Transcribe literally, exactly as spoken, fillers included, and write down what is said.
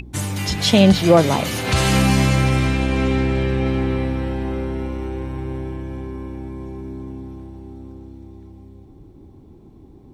to change your life.